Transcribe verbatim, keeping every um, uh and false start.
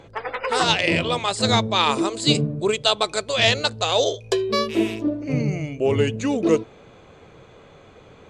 Ah elah, masa gak paham sih? Gurita bakar tuh enak tahu. Hmm, boleh juga.